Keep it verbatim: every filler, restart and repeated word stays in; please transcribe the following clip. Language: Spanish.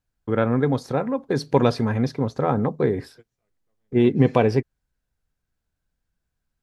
Lograron demostrarlo, pues, por las imágenes que mostraban, ¿no? Pues, eh, me parece